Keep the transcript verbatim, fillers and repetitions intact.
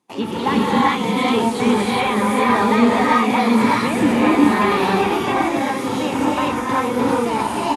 If you like to like to dance to the channel, like to like to